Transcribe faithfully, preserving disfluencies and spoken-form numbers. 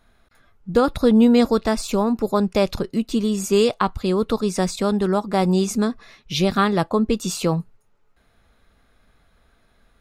D'autres numérotations pourront être utilisées après autorisation de l'organisme gérant la compétition.